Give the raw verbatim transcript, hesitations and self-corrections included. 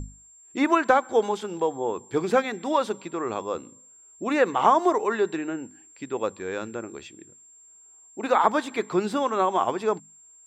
입을 닫고 무슨 뭐, 뭐 병상에 누워서 기도를 하건 우리의 마음을 올려드리는 기도가 되어야 한다는 것입니다. 우리가 아버지께 건성으로 나가면 아버지가